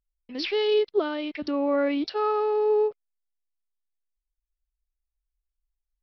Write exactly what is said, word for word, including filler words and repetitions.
is shaped like a Dorito.